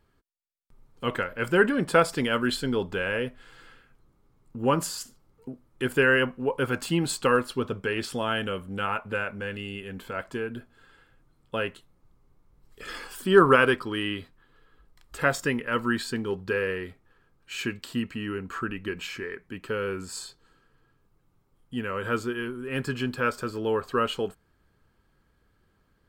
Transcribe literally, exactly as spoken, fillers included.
Okay. If they're doing testing every single day, once if they're if a team starts with a baseline of not that many infected, like theoretically testing every single day should keep you in pretty good shape, because you know, it has a, antigen test has a lower threshold.